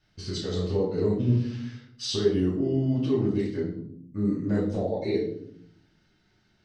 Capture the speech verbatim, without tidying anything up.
Det ska centralbyrå. Mm. Så är det ju otroligt viktigt med vad är